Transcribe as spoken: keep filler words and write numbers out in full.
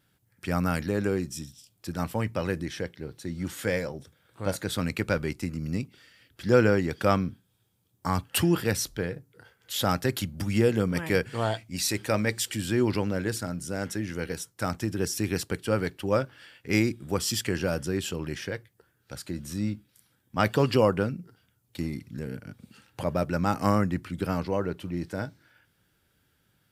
Puis en anglais, là, il dit, dans le fond, il parlait d'échec, là, tu sais, you failed, ouais. parce que son équipe avait été éliminée. Puis là, là, il y a comme, en tout respect, tu sentais qu'il bouillait, là, mais ouais. qu'il ouais. s'est comme excusé aux journalistes en disant, tu sais, je vais rester, tenter de rester respectueux avec toi et voici ce que j'ai à dire sur l'échec. Parce qu'il dit, Michael Jordan, qui est le, probablement un des plus grands joueurs de tous les temps,